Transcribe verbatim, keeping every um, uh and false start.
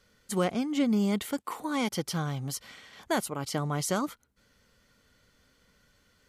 were engineered for quieter times. That's what I tell myself.